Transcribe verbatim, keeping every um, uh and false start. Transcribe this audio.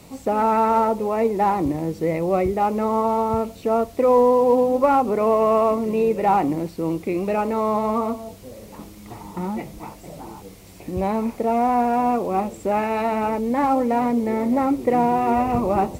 Sadojlan zevojlanov, čo trúba brovný bran, sunking brano. Nam trawa sa naulan, nam trawa